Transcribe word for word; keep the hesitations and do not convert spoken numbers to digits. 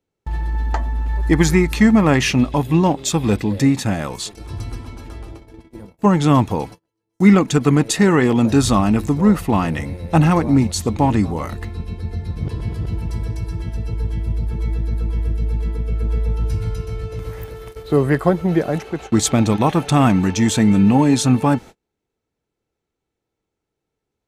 It was the accumulation of lots of little details. For example, we looked at the material and design of the roof lining and how it meets the bodywork. We spent a lot of time reducing the noise and vibration